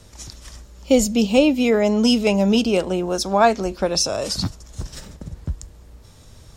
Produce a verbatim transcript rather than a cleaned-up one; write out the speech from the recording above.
His behavior in leaving immediately was widely criticized.